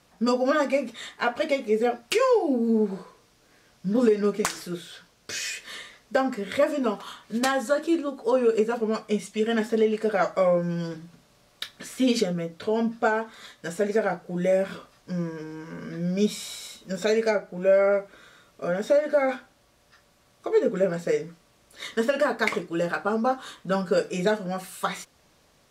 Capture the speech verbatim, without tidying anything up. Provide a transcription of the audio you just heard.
Mais comment après quelques heures, piou, moule no Jesus. Donc revenons. Nazaki look oyo est vraiment inspiré na sale likara um, si je me trompe pas na sale likara couleur um, miss na sale likara couleur na sale likara combien de couleurs na sale na sale likara quatre couleurs à pamba donc euh, est vraiment facile.